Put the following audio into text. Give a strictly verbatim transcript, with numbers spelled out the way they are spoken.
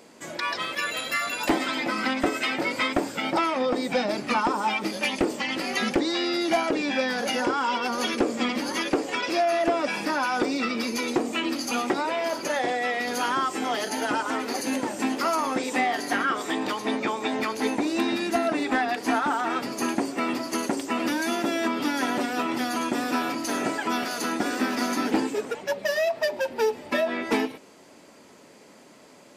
Oh, libertad, vida, libertad. Quiero salir, no me abre la puerta. Oh, libertad, miñón, miñón, miñón de vida, libertad.